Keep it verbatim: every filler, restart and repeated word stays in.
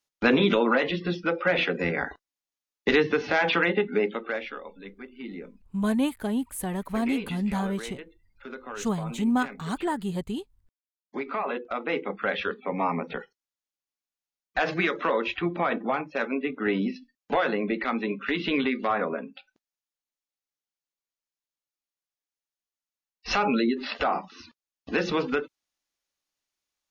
The needle registers the pressure there. It is the saturated vapor pressure of liquid helium. મને કંઈક સળગવાની ગંધ આવે છે. શું એન્જિનમાં આગ લાગી હતી? We call it a vapor pressure thermometer. As we approach two point one seven degrees, boiling becomes increasingly violent. Suddenly it stops. This was the